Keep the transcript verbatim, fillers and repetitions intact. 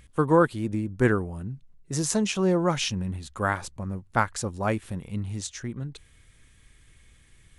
For Gorky, the bitter one, is essentially a Russian in his grasp on the facts of life and in his treatment.